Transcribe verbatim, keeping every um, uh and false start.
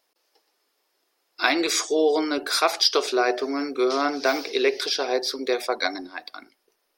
Eingefrorene Kraftstoffleitungen gehören dank elektrischer Heizung der Vergangenheit an.